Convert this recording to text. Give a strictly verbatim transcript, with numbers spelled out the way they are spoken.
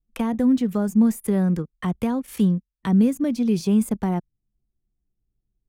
cada um de vós mostrando, até ao fim, a mesma diligência para